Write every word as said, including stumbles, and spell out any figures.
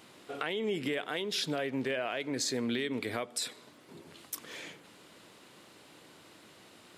einige einschneidende Ereignisse im Leben gehabt.